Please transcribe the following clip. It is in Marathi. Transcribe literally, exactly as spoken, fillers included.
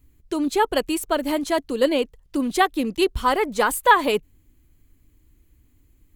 तुमच्या प्रतिस्पर्ध्यांच्या तुलनेत तुमच्या किंमती फारच जास्त आहेत.